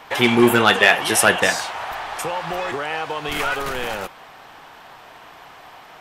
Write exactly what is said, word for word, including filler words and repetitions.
Keep moving like that, just like that. twelve more grab on the other end.